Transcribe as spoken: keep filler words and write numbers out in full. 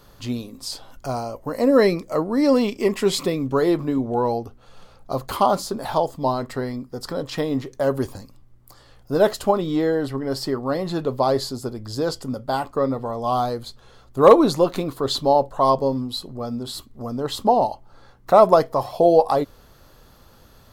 genes. Uh, we're entering a really interesting, brave new world of constant health monitoring that's going to change everything. In the next twenty years, we're going to see a range of devices that exist in the background of our lives. They're always looking for small problems when they're, when they're small, kind of like the whole idea